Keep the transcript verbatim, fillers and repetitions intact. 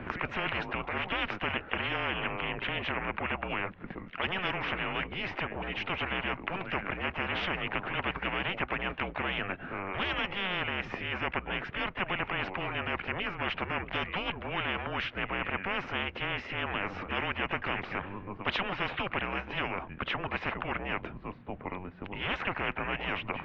Специалисты утверждают, стали реальным геймченджером на поле боя. Они нарушили логистику, уничтожили ряд пунктов принятия решений, как любят говорить оппоненты Украины. Мы надеялись, и западные эксперты были преисполнены оптимизма, что нам дадут более мощные боеприпасы и те си эм эс в народе атакамса. Почему застопорилось дело? Почему до сих пор нет? Есть какая-то надежда?